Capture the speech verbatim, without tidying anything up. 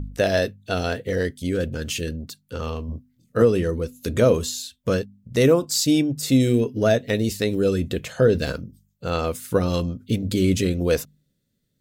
that uh, Eric, you had mentioned um, earlier with the ghosts, but they don't seem to let anything really deter them uh, from engaging with